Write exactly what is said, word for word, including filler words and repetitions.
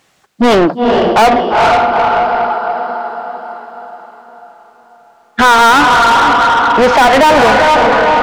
हम्म अब हाँ हाँ ये सारे डाल दो।